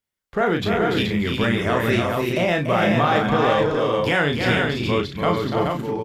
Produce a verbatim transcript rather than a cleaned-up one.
Prevagen, keeping your brain healthy, and by MyPillow, guaranteed most comfortable.